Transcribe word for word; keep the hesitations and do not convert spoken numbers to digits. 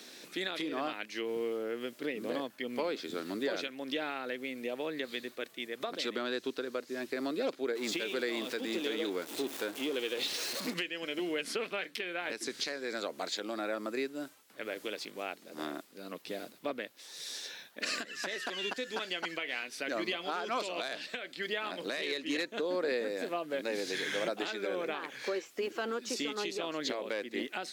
fino a fino a maggio, credo, Beh, no? Più o meno. Poi ci sono il mondiale. Poi c'è il mondiale, quindi ha voglia di vedere partite. Va Ma bene. Ci dobbiamo vedere tutte le partite anche del mondiale oppure Inter, sì, quelle no, Inter di Inter Juve? Tutte? Io le vedevo, vedevone due, insomma, perché dai. E se c'è, ne so, Barcellona Real Madrid? Eh beh, quella si guarda, ah. dà un'occhiata. Vabbè. Eh, se escono tutte e due andiamo in vacanza, no, chiudiamo ah, tutto, so, eh. chiudiamo. Ah, lei è il direttore, Vabbè. Lei vede che dovrà decidere. Allora, Stefano, ci sì, sono ci gli sono gli ospiti.